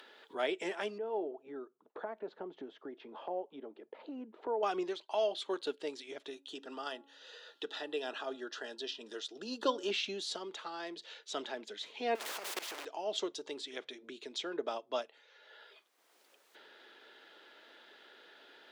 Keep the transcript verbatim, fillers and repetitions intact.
right? And I know your practice comes to a screeching halt. You don't get paid for a while. I mean, there's all sorts of things that you have to keep in mind depending on how you're transitioning. There's legal issues sometimes. Sometimes there's handcuff issues. I mean, all sorts of things that you have to be concerned about. But